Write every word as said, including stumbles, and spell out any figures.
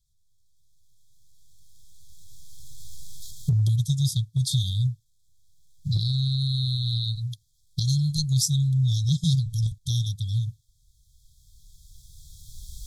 डरते तो सब कुछ है। अनंत गुस्सा डरता रहता है।